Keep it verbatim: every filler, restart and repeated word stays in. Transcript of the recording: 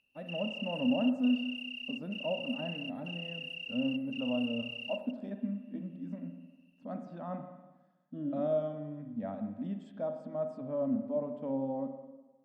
Seit neunzehnhundertneunundneunzig sind auch in einigen Anime äh, mittlerweile aufgetreten in diesen zwanzig Jahren. Mhm. Ähm, ja, in Bleach gab es die mal zu hören, mit Boruto,